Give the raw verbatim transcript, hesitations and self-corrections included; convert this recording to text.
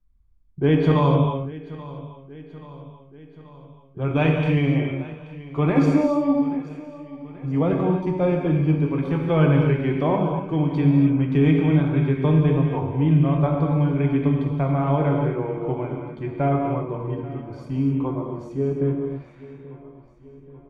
De hecho, la verdad es que con eso igual como que está dependiente. Por ejemplo, en el reggaetón, como que me quedé como en el reggaetón de los dos mil, no tanto como el reggaetón que está más ahora, pero como el que estaba como en dos mil cinco, dos mil siete.